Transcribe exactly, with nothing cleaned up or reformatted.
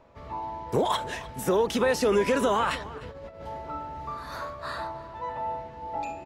お、雑木林を抜けるぞ。